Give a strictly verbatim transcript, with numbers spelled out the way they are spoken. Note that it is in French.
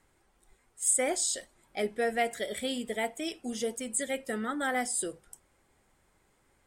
Sèches, elles peuvent être réhydratées ou jetées directement dans la soupe.